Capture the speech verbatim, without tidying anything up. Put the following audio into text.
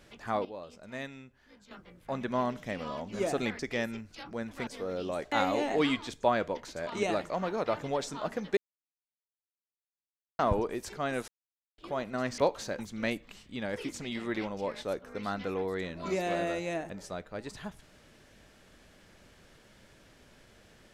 how it was. And then On Demand came along, and yeah. suddenly again when things were like out, yeah. or you just buy a box set, and yeah. you're like, oh my god, I can watch them. I can. Be now it's kind of quite nice. Box sets make, you know, if it's something you really want to watch, like The Mandalorian or yeah, whatever, yeah. and it's like I just have to.